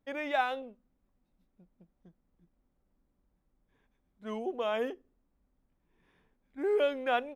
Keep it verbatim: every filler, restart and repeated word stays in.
กินหรือยังรู้ไหมเรื่องนั้น